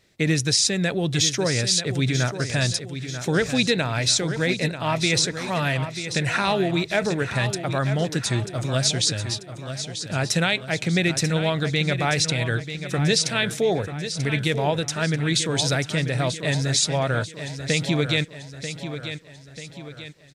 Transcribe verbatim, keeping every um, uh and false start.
It is the sin that will destroy us if we do not repent. For if we deny so great and obvious a crime, then how will we ever repent of our multitude of lesser sins? Uh, tonight, I committed to no longer being a bystander. From this time forward, I'm going to give all the time and resources I can to help end this slaughter. Thank you again. Thank you again. Thank you again.